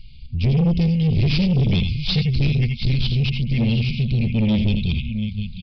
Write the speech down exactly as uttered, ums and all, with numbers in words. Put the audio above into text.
জনমতের ভীষণভাবে শিক্ষা, দীক্ষা, সংস্কৃতি, মানুষত্বের উপর নির্ভর করে।